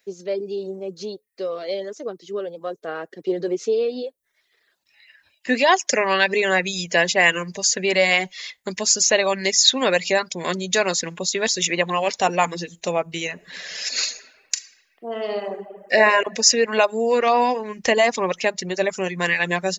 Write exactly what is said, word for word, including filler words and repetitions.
Ti svegli in Egitto e non sai quanto ci vuole ogni volta a capire dove sei. Più che altro non aprire una vita, cioè non posso avere, non posso stare con nessuno perché tanto ogni giorno se in un posto diverso ci vediamo una volta all'anno se tutto va bene. Eh, Eh, non posso avere un lavoro, un telefono perché tanto il mio telefono rimane nella mia casa